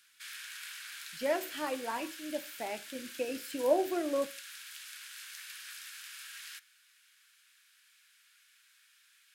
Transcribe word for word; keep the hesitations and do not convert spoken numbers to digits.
Just highlighting the fact in case you overlook.